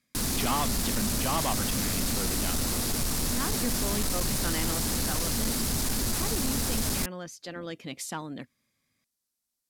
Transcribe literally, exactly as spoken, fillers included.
job, different job opportunities further down the road. Now that you're fully focused on analyst development, how do you think analysts generally can excel in their